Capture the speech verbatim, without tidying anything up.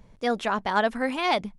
They'll drop out of her head.